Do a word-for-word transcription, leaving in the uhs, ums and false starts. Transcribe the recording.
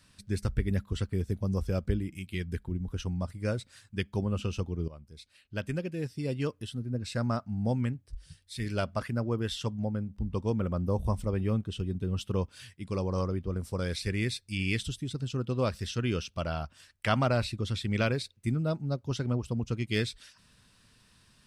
de estas pequeñas cosas que de vez en cuando hace Apple y, y que descubrimos que son mágicas, de cómo no se nos ha ocurrido antes. La tienda que te decía yo es una tienda que se llama Moment. Si la página web es shop moment punto com, me la mandó Juan Frabellón, que es oyente nuestro y colaborador habitual en Fuera de Series, y estos tíos hacen sobre todo accesorios para cámaras y cosas similares. Tiene una, una cosa que me gustó mucho aquí, que es